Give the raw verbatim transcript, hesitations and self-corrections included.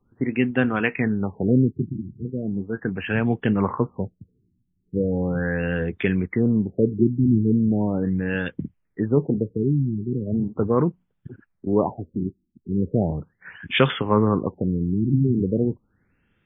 كتير جدا، ولكن لو خلينا نشوف حاجه النظريه البشريه ممكن نلخصها في كلمتين بسيط جدا، هم ان الذات البشريه عباره عن تجارب واحاسيس ومشاعر. الشخص غير اكتر من ميري لدرجه